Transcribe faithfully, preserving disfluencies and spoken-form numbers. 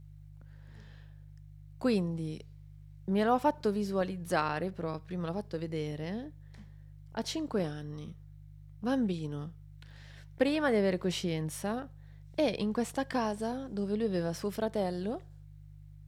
Quindi me l'ho fatto visualizzare proprio, me l'ho fatto vedere a cinque anni, bambino, prima di avere coscienza, e in questa casa dove lui aveva suo fratello